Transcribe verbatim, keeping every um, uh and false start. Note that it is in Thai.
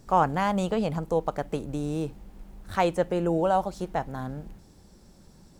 ก่อนหน้านี้ก็เห็นทำตัวปกติดีใครจะไปรู้แล้วเขาคิดแบบนั้น